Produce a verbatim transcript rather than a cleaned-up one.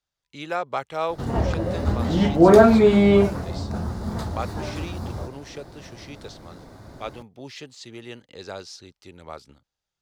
ایلا بھٹ آو کنۄہ شیتھ تہٕ پنژشیٖتھ ءَمنٛز پدم شری تہٕ کنۄہ شیتھ تہٕ شُشیٖتھ َس منٛز پدم بھوشن سِوِلین اعزاز سۭتۍ تہِ نوازنہٕ۔